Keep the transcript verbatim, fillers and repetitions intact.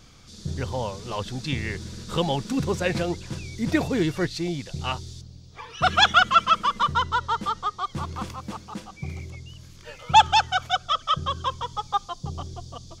日后老兄忌日和某猪头三生，一定会有一份心意的啊！